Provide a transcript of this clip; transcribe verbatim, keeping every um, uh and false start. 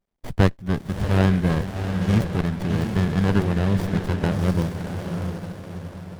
respect the, the time that he's put into it and, and everyone else that's at that level.